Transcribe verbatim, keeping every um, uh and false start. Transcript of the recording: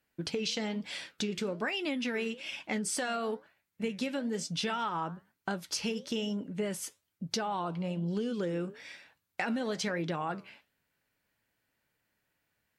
rotation due to a brain injury. And so they give him this job of taking this dog named Lulu, a military dog,